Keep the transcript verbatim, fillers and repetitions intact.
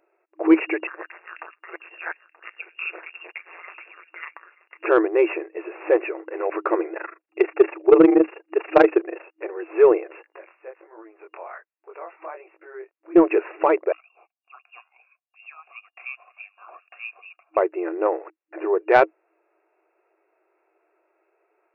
Quick determination is essential in overcoming them. It's this willingness, decisiveness, and resilience that sets Marines apart. With our fighting spirit, we don't just fight back, fight the unknown, and through adapt.